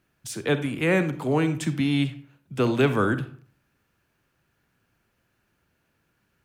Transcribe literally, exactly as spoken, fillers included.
at the end going to be delivered